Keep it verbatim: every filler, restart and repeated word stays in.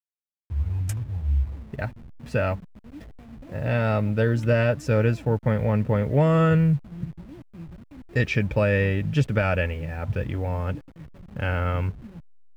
Yeah, so um, there's that. So it is four point one point one. It should play just about any app that you want. Um,